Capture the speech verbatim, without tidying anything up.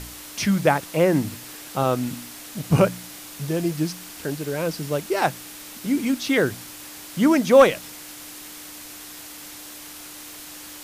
to that end. Um, but then he just turns it around and says like, yeah, you, you cheer. You enjoy it.